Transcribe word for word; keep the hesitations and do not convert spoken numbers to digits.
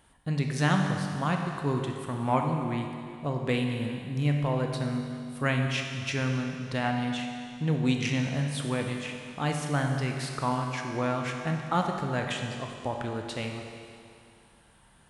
And examples might be quoted from modern Greek, Albanian, Neapolitan, French, German, Danish, Norwegian and Swedish, Icelandic, Scotch, Welsh and other collections of popular tale.